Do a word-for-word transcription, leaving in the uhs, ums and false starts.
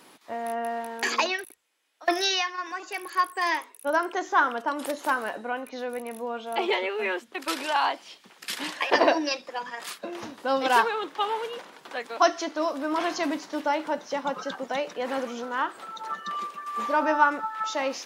Eee... A ja... O nie, ja mam osiem H P. No tam te same, tam te same brońki, żeby nie było, że... Ej, ja nie umiem z tego grać. A ja umiem trochę. Dobra. Ja umiem z tego. Chodźcie tu, wy możecie być tutaj, chodźcie, chodźcie tutaj, jedna drużyna. Zrobię wam przejście.